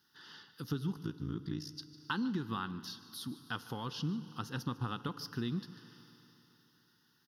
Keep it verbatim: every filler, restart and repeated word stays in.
versucht wird, möglichst angewandt zu erforschen, was erstmal paradox klingt,